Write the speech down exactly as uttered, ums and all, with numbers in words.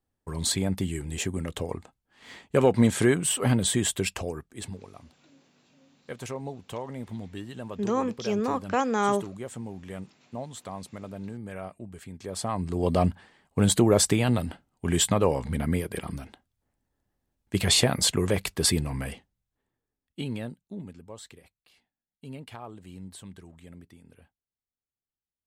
morgon sent i juni tjugohundratolv. Jag var på min frus och hennes systers torp i Småland. Eftersom mottagningen på mobilen var dålig på den tiden så stod jag förmodligen någonstans mellan den numera obefintliga sandlådan och den stora stenen och lyssnade av mina meddelanden. Vilka känslor väcktes inom mig. Ingen omedelbar skräck. Ingen kall vind som drog genom mitt inre.